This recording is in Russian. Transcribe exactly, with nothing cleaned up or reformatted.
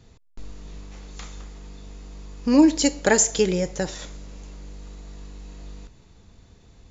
мультик про скелетов